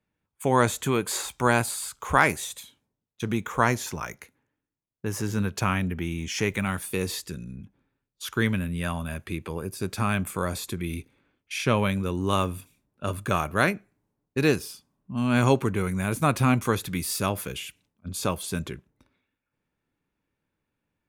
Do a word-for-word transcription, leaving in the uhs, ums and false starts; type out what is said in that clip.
for us to express Christ, to be Christ-like. This isn't a time to be shaking our fist and screaming and yelling at people. It's a time for us to be showing the love of God, right? It is. Well, I hope we're doing that. It's not time for us to be selfish and self-centered.